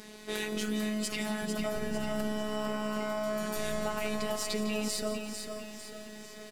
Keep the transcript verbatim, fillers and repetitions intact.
Dreams can love my destiny so